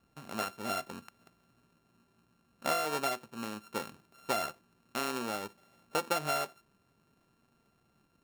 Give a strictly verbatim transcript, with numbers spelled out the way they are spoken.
And that's what happened. Now we're back at the main thing. So, anyway, what the heck?